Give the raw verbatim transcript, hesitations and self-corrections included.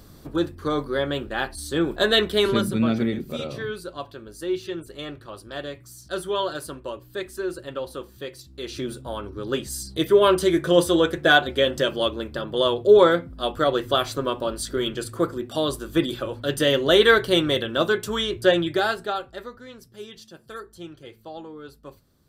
with programming that soon. And then came lists a bunch of new features, optimizations, and cosmetics, as well as some bug fixes and also fixed issues on release. If you want to take a closer look at that, again, devlog link down below, or I'll probably flash them up on screen, just quickly pause the video. A day later, Kain made another tweet saying, "You guys got Evergreen's page to thirteen K followers before